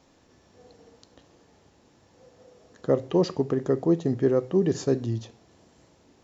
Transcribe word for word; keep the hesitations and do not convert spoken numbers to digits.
картошку при какой температуре садить